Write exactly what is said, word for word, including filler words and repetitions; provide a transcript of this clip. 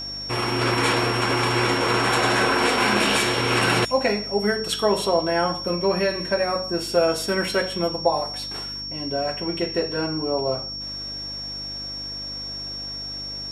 Okay, over here at the scroll saw now, I'm going to go ahead and cut out this uh, center section of the box. And uh, after we get that done, we'll uh,